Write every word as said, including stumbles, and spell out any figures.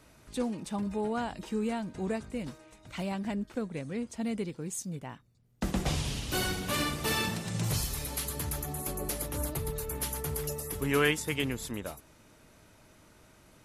각종 정보와 교양, 오락 등 다양한 프로그램을 전해드리고 있습니다. 브이오에이 세계뉴스입니다.